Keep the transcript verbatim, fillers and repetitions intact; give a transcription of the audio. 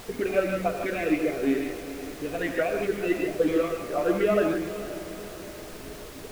இப்படி அக்கறை இருக்காது. இதனை காரியத்தை அருமையான